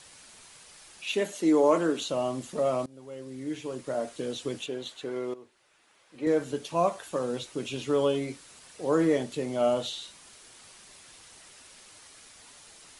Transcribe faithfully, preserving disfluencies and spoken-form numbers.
shift the order some from the way we usually practice, which is to give the talk first, which is really orienting us